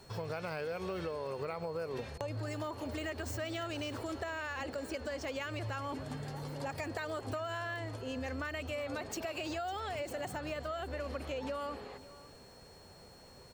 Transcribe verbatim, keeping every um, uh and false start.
Con ganas de verlo y lo logramos verlo. Hoy pudimos cumplir nuestro sueño, venir juntas al concierto de Chayanne, estábamos, las cantamos todas y mi hermana, que es más chica que yo, se las sabía todas, pero porque yo